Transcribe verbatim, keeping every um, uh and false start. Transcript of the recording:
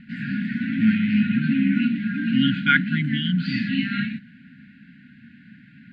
Little factory bulbs.